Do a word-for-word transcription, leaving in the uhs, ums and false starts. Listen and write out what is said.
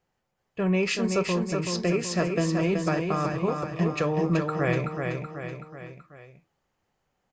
Donations of open space have been made by Bob Hope and Joel McCrea.